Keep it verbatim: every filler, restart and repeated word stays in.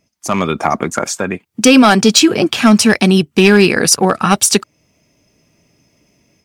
some of the topics I study. Damon, did you encounter any barriers or obstacles